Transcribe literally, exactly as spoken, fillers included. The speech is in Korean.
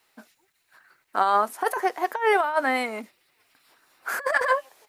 아, 살짝 헷, 헷갈릴만 하네.